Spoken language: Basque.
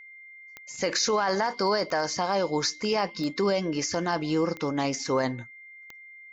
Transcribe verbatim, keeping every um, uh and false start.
Sexua aldatu eta osagai guztiak dituen gizona bihurtu nahi zuen.